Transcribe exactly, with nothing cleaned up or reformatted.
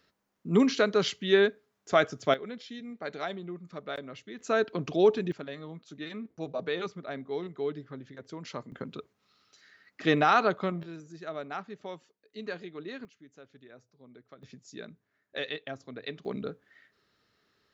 Nun stand das Spiel zwei zu zwei unentschieden bei drei Minuten verbleibender Spielzeit und drohte in die Verlängerung zu gehen, wo Barbados mit einem Golden Goal die Qualifikation schaffen könnte. Grenada konnte sich aber nach wie vor in der regulären Spielzeit für die erste Runde qualifizieren. Äh, erste Runde, Endrunde.